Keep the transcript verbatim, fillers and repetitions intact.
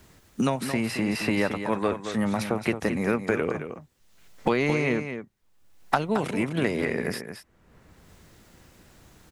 No, sí, sí, sí, ya recuerdo el sueño más feo que he tenido, pero fue algo horrible. es-